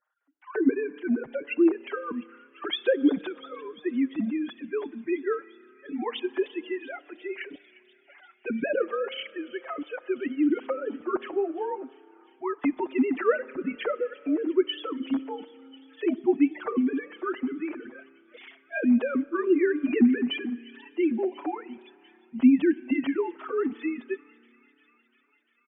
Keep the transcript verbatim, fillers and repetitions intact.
Primitive is effectively a term for segments of code that you can use to build bigger and more sophisticated applications. The metaverse is the concept of a unified virtual world where people can interact with each other and which some people think will become the next version of the internet. And um, earlier Ian mentioned stable coins. These are digital currencies that